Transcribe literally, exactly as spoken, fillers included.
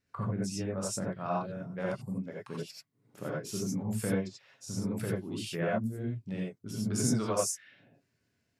kompensieren, was da gerade an Werbekunden wegbricht. Weil ist das ein Umfeld, ist das ein Umfeld, wo ich werben will? Nee, das ist ein bisschen sowas,